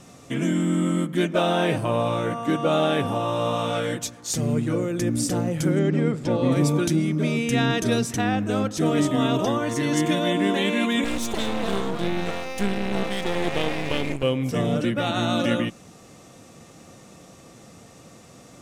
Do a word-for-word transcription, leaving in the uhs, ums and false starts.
Goodbye, heart, goodbye, heart. Saw your lips, I heard your voice. Believe me, I just had no choice. Wild horses could make me stand. Thought about